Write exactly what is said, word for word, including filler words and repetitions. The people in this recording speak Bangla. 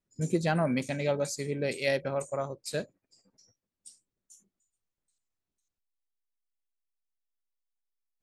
তুমি কি জানো মেকানিক্যাল বা সিভিলে এআই ব্যবহার করা হচ্ছে?